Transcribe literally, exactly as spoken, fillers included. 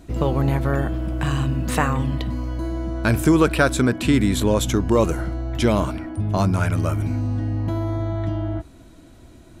People were never um, found. And Thula Catsimatidis lost her brother, John, on nine eleven.